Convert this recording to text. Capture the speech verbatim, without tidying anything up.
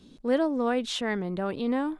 Little Lloyd Sherman, don't you know?